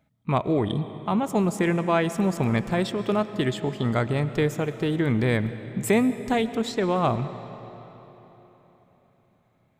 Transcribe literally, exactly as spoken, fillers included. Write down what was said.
まあ多い。Amazon のセールの場合、そもそもね、対象となっている商品が限定されているんで、全体としては